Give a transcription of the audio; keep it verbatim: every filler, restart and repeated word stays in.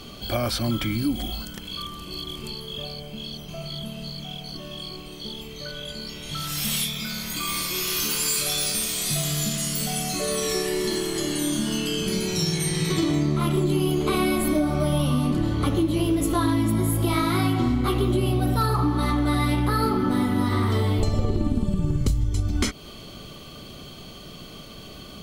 pass on to you.